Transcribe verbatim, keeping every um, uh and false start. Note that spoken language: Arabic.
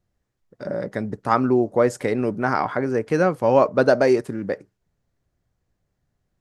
آه، كانت بتعامله كويس كأنه ابنها او حاجة زي كده، فهو بدأ بقى يقتل الباقي.